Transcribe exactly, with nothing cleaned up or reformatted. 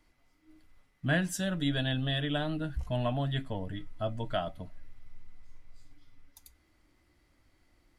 Meltzer vive nel Maryland con la moglie Cori, avvocato.